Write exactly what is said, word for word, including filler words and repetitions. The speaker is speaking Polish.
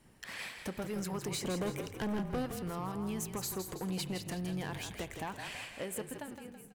To pewien złoty środek, a na pewno nie sposób unieśmiertelnienia architekta. Zapytam więc...